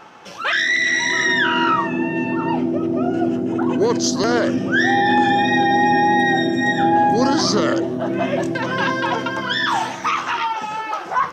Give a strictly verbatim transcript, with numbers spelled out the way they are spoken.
What's that? What is that?